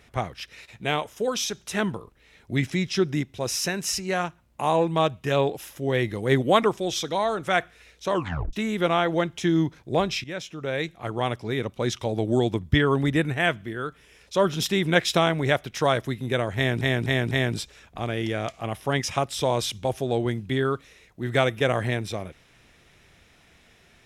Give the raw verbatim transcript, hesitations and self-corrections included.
pouch. Now, for September, we featured the Plasencia Alma del Fuego, a wonderful cigar. In fact, Sergeant Steve and I went to lunch yesterday, ironically, at a place called the World of Beer, and we didn't have beer. Sergeant Steve, next time we have to try if we can get our hand, hand, hand, hands on a uh, on a Frank's Hot Sauce Buffalo Wing beer. We've got to get our hands on it.